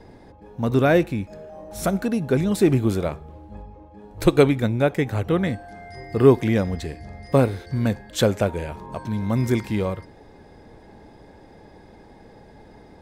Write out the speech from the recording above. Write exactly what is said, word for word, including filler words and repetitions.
मदुराई की संकरी गलियों से भी गुजरा तो कभी गंगा के घाटों ने रोक लिया मुझे, पर मैं चलता गया अपनी मंजिल की ओर।